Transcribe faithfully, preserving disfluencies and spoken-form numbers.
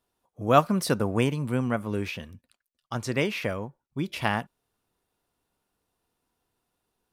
Welcome to the Waiting Room Revolution. On today's show, we chat